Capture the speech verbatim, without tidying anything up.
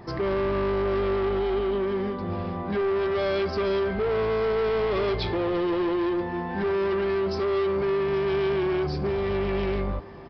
Your eyes are watchful, your ears are listening,